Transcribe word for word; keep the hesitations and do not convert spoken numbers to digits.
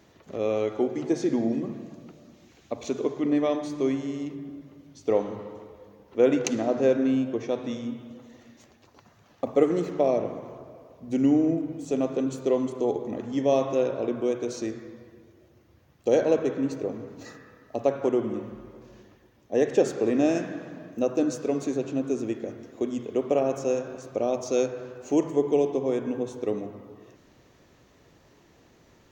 Koupíte si dům a před okny vám stojí strom. Veliký, nádherný, košatý. A prvních pár dnů se na ten strom z toho okna díváte a libujete si. To je ale pěkný strom. A tak podobně. A jak čas plyne, na ten strom si začnete zvykat. Chodíte do práce, z práce, furt okolo toho jednoho stromu.